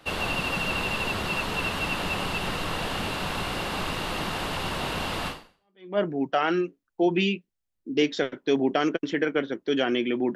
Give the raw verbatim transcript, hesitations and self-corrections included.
एक बार भूटान को भी देख सकते हो, भूटान कंसिडर कर सकते हो जाने के लिए। भूटान